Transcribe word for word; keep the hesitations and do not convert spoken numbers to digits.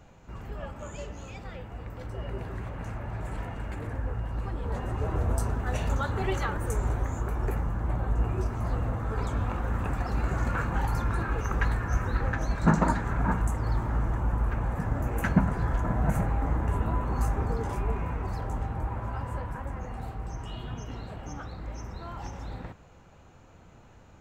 止まってるじゃん。